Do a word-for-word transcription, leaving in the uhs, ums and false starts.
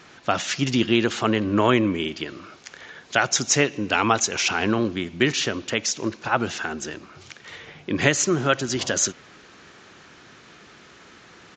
war viel die Rede von den neuen Medien. Dazu zählten damals Erscheinungen wie Bildschirmtext und Kabelfernsehen. In Hessen hörte sich das